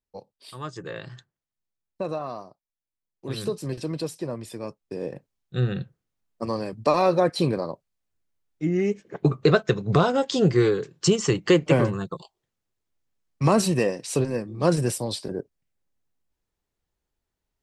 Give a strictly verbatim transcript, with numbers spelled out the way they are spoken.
あ、マジで。ただ、俺一うん。つめちゃめちゃ好きなお店があって、うん。あのね、バーガーキングなの。えー、僕え、待って、僕、バーガーキング、人生一回行ってくるのうん。ないかも。マジで、それね、マジで損してる。